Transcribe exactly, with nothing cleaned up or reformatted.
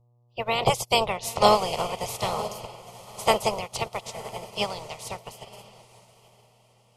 He ran his fingers slowly over the stones, sensing their temperature and feeling their surfaces.